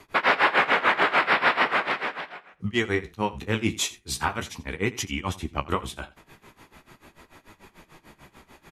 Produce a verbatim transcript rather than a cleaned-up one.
Bio je to delić završne reči Josipa Broza.